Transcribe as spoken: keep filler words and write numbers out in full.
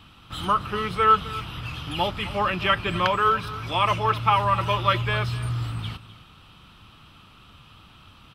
Smirk Cruiser, multi-port injected motors, a lot of horsepower on a boat like this.